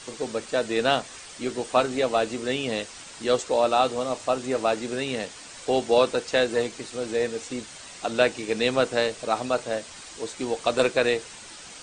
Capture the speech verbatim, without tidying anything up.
उनको बच्चा देना ये कोई फ़र्ज़ या वाजिब नहीं है, या उसको औलाद होना फ़र्ज़ या वाजिब नहीं है। वो बहुत अच्छा है, ज़ह किस्मत ज़ह नसीब अल्लाह की नेमत है, रहमत है, उसकी वो कदर करे।